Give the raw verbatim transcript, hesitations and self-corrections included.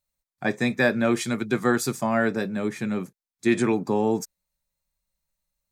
I think that notion of a diversifier, that notion of digital gold,